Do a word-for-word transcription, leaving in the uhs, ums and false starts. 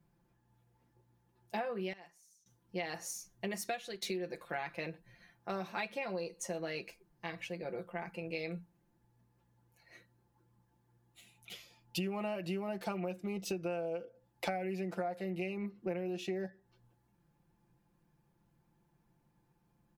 Oh, yes. Yes. And especially, too, to the Kraken. Oh, I can't wait to, like, actually go to a Kraken game. Do you want to do you want to come with me to the Coyotes and Kraken game later this year?